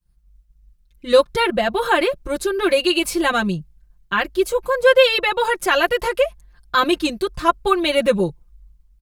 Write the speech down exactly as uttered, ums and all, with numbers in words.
লোকটার ব্যবহারে প্রচণ্ড রেগে গেছিলাম আমি। আর কিছুক্ষণ যদি এই ব্যবহার চালাতে থাকে, আমি কিন্তু থাপ্পড় মেরে দেবো।